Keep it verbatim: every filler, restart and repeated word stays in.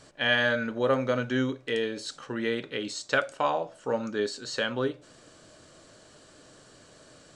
And what I'm gonna do is create a step file from this assembly.